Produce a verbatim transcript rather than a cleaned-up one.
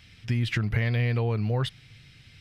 the Eastern Panhandle and more